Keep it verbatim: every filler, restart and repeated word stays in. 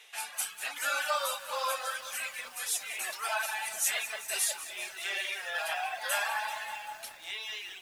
And good old boys drinking whiskey and rye, singing this will be the day that I die. Yeah.